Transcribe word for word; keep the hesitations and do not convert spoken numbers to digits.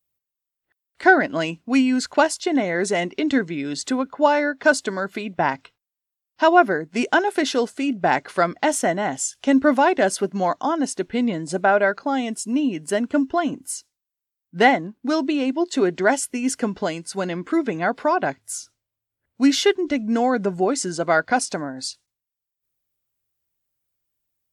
Currently, we use questionnaires and interviews to acquire customer feedback. However, the unofficial feedback from S N S can provide us with more honest opinions about our clients' needs and complaints. Then, we'll be able to address these complaints when improving our products. We shouldn't ignore the voices of our customers.